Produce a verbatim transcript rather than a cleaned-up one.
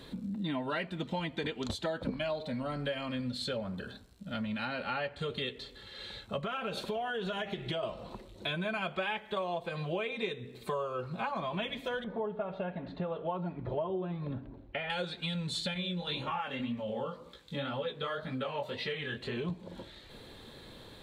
you know, right to the point that it would start to melt and run down in the cylinder. I mean, I, I took it about as far as I could go. And then I backed off and waited for, I don't know, maybe thirty, forty-five seconds till it wasn't glowing as insanely hot anymore. You know, it darkened off a shade or two.